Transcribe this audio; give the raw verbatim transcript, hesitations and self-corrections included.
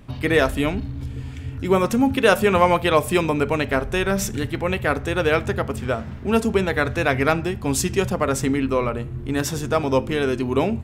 creación. Y cuando estemos en creación nos vamos aquí a la opción donde pone carteras. Y aquí pone cartera de alta capacidad. Una estupenda cartera grande con sitio hasta para seis mil dólares. Y necesitamos dos pieles de tiburón,